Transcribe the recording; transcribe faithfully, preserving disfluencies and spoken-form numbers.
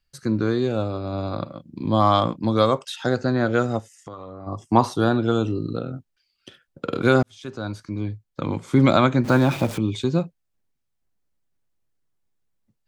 اسكندرية ما ما جرّبتش حاجة تانية غيرها في في مصر يعني غير ال غيرها في الشتا يعني اسكندرية. طب في م أماكن تانية أحلى في الشتا؟